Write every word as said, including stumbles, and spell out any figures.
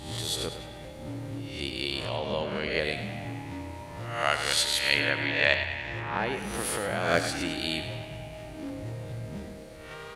just a, although we're getting progress is made every day. I prefer L X D E